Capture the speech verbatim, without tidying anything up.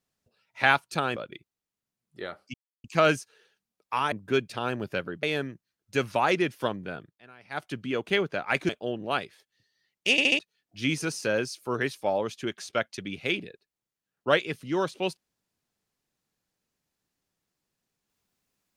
halftime, buddy. Yeah. Because I'm good time with everybody. I am divided from them, and I have to be okay with that. I could my own life. And Jesus says for his followers to expect to be hated, right? If you're supposed to